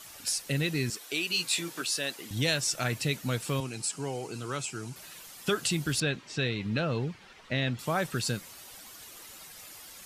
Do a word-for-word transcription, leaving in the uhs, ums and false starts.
and it is eighty-two percent yes, I take my phone and scroll in the restroom. thirteen percent say no, and five percent